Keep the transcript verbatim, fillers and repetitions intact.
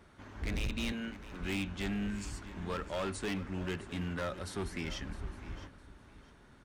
Canadian regions were also included in the association.